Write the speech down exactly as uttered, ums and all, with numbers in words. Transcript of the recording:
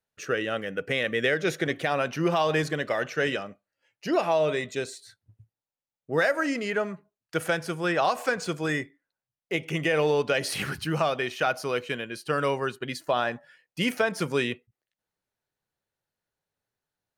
Trae Young in the paint. I mean, they're just going to count on Jrue Holiday's going to guard Trae Young. Jrue Holiday just, wherever you need him defensively, offensively, it can get a little dicey with Jrue Holiday's shot selection and his turnovers, but he's fine. Defensively,